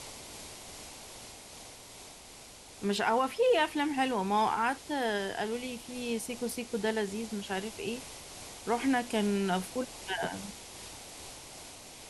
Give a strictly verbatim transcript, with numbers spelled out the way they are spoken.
مش هو في افلام حلوه، ما هو قعدت قالوا لي في سيكو سيكو ده لذيذ مش عارف ايه. رحنا كان فول.